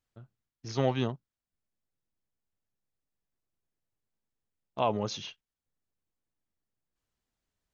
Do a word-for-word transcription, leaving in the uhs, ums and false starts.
Ils ont envie, hein. Ah, moi aussi.